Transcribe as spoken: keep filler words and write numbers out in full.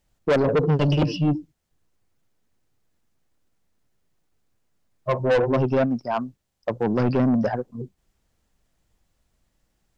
ولا قطة جيفي. طب والله جامد يا عم. طب والله جامد، دي حاجة كويسة.